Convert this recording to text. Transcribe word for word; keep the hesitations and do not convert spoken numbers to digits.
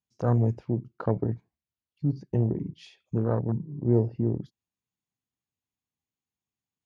Down My Throat covered "Youth and Rage" on their album "Real Heroes".